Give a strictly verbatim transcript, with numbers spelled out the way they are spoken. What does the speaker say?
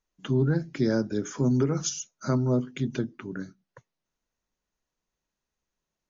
Que ha de fondre's amb l'arquitectura.